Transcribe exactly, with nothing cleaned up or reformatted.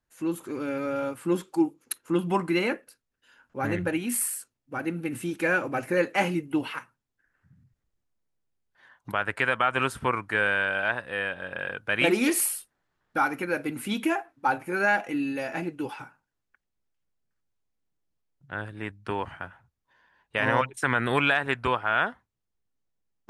فلوس آه، فلوس كو- فلوسبورج ديت، وبعدين امم. باريس، وبعدين بنفيكا، وبعد كده الاهلي الدوحه. وبعد كده بعد لوسبورج آه، آه، آه، باريس. باريس، بعد كده بنفيكا، بعد كده الاهلي الدوحه. اهلي الدوحة. يعني هو اه. لسه ما نقول لاهلي الدوحة ها؟